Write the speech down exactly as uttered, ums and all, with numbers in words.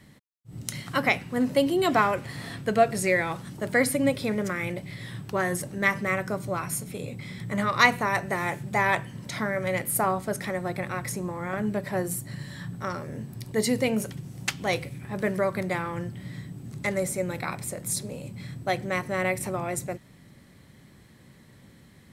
Okay, when thinking about the book Zero, the first thing that came to mind was mathematical philosophy, and how I thought that that term in itself was kind of like an oxymoron, because um, the two things like have been broken down and they seem like opposites to me. Like mathematics have always been